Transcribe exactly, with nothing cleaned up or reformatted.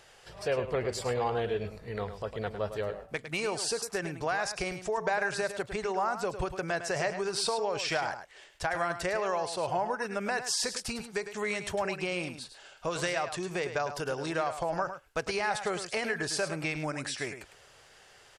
was able to put a good swing on it, and, you know, lucky enough to left the arc. McNeil's sixth inning blast came four batters after Pete Alonso put the Mets ahead with a solo shot. Tyrone Taylor also homered in the Mets' sixteenth victory in twenty games. Jose Altuve belted a leadoff homer, but the Astros ended a seven-game winning streak.